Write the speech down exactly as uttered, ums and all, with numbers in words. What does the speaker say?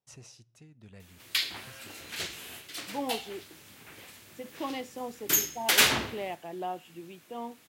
Nécessité de la lutte. Bon, je... cette connaissance n'était pas claire à l'âge de huit ans.